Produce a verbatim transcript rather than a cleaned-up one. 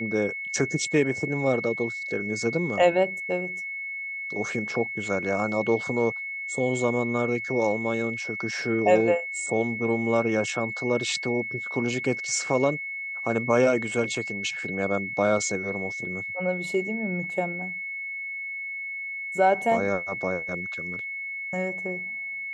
Şimdi Çöküş diye bir film vardı, Adolf Hitler'in, izledin mi? Evet, evet. O film çok güzel ya. Hani Adolf'un o son zamanlardaki o Almanya'nın çöküşü, o Evet. son durumlar, yaşantılar, işte o psikolojik etkisi falan, hani bayağı güzel çekilmiş bir film ya. Ben bayağı seviyorum o filmi. Sana bir şey diyeyim mi? Mükemmel. Zaten Bayağı bayağı mükemmel. evet, evet.